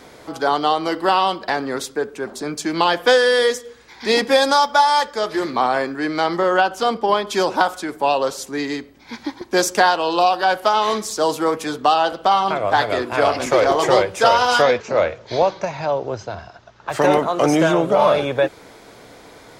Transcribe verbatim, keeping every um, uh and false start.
Down on the ground and your spit drips into my face. Deep in the back of your mind, remember at some point you'll have to fall asleep. This catalog I found sells roaches by the pound. Hang on, package hang on, hang on. Troy, Troy, Troy, Troy, Troy. What the hell was that? I From don't understand why guy. you bet.